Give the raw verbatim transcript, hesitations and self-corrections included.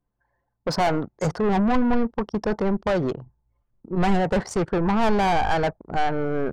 O sea, estuvimos muy, muy poquito tiempo allí. Imagínate, si fuimos a la, a la, al,